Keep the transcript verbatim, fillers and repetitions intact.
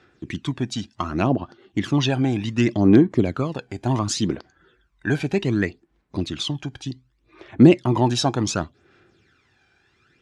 depuis tout petit à un arbre, ils font germer l'idée en eux que la corde est invincible. Le fait est qu'elle l'est, quand ils sont tout petits. Mais en grandissant comme ça,